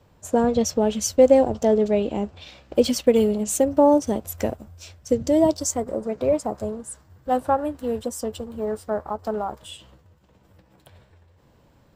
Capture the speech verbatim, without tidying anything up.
So now just watch this video until the very end. It's just pretty simple, so let's go. So to do that, just head over to your settings. Now from in here, just search in here for auto launch.